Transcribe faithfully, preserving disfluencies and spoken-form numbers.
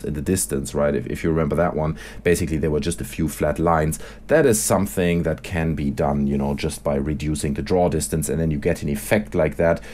in the distance, right? If, if you remember that one, basically there were just a few flat lines. That is something that can be done, you know, just by reducing the draw distance, and then you get an effect like that.